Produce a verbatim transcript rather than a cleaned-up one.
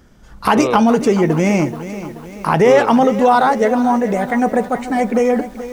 అది అమలు చేయడమే. అదే అమలు ద్వారా జగన్మోహన్ రెడ్డి ఏకంగా ప్రతిపక్ష నాయకుడు అయ్యాడు.